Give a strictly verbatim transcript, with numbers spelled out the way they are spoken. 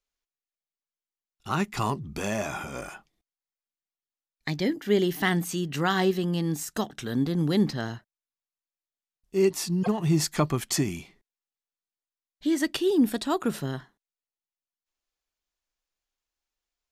I can't bear her. I don't really fancy driving in Scotland in winter. It's not his cup of tea. He is a keen photographer.